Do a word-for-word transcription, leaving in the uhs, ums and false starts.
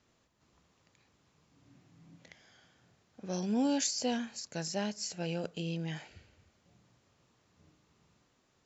волнуешься сказать свое имя